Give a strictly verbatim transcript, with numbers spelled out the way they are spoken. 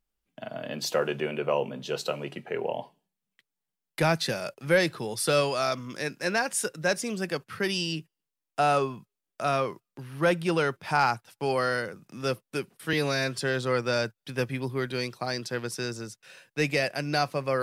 uh, and started doing development just on Leaky Paywall. Gotcha. Very cool. So, um, and, and that's, that seems like a pretty, uh, uh, regular path for the, the freelancers or the, the people who are doing client services, is they get enough of a